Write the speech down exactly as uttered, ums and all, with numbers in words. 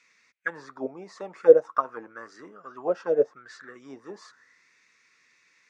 Anezgum-is amek ara tqabel Maziɣ, d wacu ara temmeslay yid-s.